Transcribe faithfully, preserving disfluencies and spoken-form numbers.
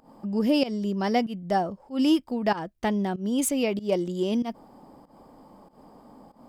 ಗುಹೆಯಲ್ಲಿ ಮಲಗಿದ್ದ ಹುಲಿ ಕೂಡ ತನ್ನ ಮೀಸೆಯಡಿಯಲ್ಲಿಯೇ ನಕ್ಕು.